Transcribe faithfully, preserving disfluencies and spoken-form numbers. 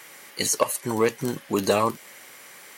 is often written without